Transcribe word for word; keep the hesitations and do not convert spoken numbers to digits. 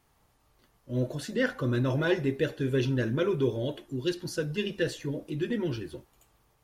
On considère comme anormales des pertes vaginales malodorantes ou responsables d'irritations et de démangeaisons.